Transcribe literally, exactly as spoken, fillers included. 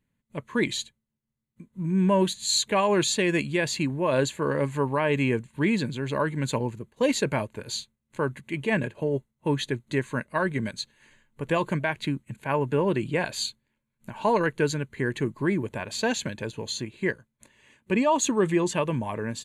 A priest. Most scholars say that yes, he was, for a variety of reasons. There's arguments all over the place about this, for, again, a whole host of different arguments. But they'll come back to infallibility, yes. Now, Hollerich doesn't appear to agree with that assessment, as we'll see here. But he also reveals how the modernists